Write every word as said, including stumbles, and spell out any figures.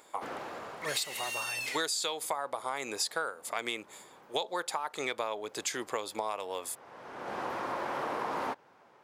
We're so far behind. We're so far behind this curve. I mean, what we're talking about with the True Pros model of